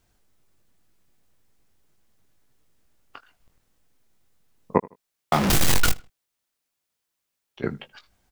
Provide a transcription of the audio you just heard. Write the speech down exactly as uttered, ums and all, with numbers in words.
Stimmt.